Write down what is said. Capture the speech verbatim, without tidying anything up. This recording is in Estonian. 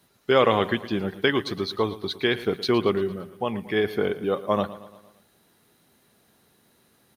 Pearahakütina tegutsedes kasutas Gefe pseudonüüme Juan Gefe ja Ana.